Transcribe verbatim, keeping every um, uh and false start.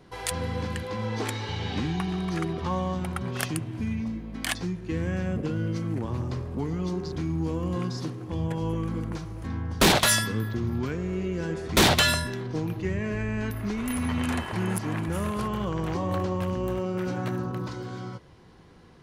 and I should be together while worlds do us apart. But the way I feel won't get me through the night.